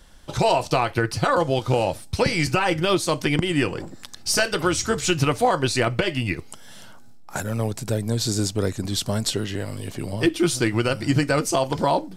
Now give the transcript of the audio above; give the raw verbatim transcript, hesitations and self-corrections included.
Cough, doctor. Terrible cough. Please diagnose something immediately. Send a prescription to the pharmacy. I'm begging you. I don't know what the diagnosis is, but I can do spine surgery on you if you want. Interesting. Would that be, you think that would solve the problem?